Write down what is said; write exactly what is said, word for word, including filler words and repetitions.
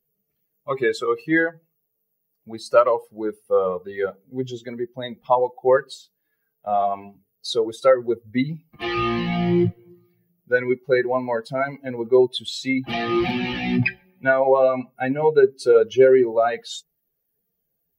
Okay, so here we start off with uh, the, uh, we're just going to be playing power chords. Um, so we start with B, then we play it one more time, and we go to C. Now, um, I know that uh, Jerry likes